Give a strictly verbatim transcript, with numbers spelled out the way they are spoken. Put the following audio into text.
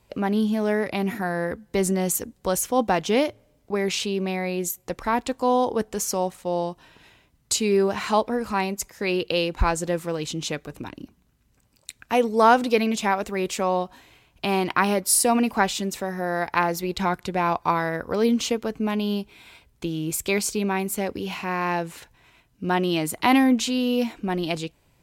Money Healer in her business Blissful Budget, where she marries the practical with the soulful to help her clients create a positive relationship with money. I loved getting to chat with Rachel, and I had so many questions for her as we talked about our relationship with money, the scarcity mindset we have, money as energy, money education,